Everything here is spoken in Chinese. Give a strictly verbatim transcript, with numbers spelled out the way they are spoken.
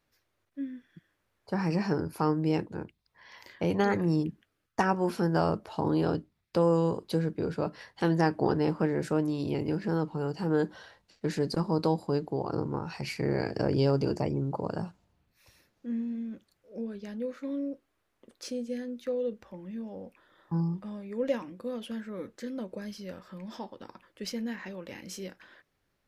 嗯，就还是很方便的。诶，那对。你大部分的朋友都就是比如说他们在国内，或者说你研究生的朋友，他们就是最后都回国了吗？还是呃也有留在英国的？嗯，我研究生期间交的朋友，嗯嗯、有两个算是真的关系很好的，就现在还有联系。